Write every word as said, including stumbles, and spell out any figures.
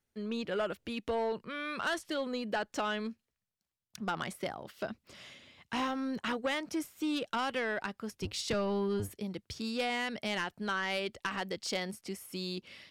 and meet a lot of people. Mm, I still need that time by myself. Um, I went to see other acoustic shows in the P M, and at night I had the chance to see